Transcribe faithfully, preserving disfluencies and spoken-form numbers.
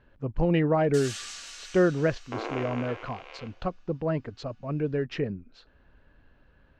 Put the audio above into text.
The Pony Riders stirred restlessly on their cots and tucked the blankets up under their chins.